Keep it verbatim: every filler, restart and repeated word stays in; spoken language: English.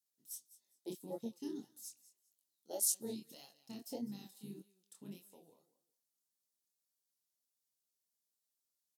before he comes. Let's read that. That's in Matthew twenty-four.